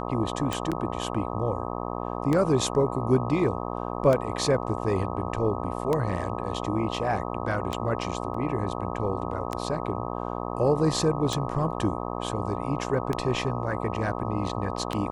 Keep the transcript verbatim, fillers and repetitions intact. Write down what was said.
He was too stupid to speak more. The others spoke a good deal, but except that they had been told beforehand as to each act about as much as the reader has been told about the second, all they said was impromptu, so that each repetition, like a Japanese netsuki